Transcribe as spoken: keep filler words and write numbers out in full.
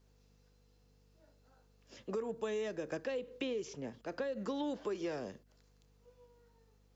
группа эго, какая песня, какая глупая.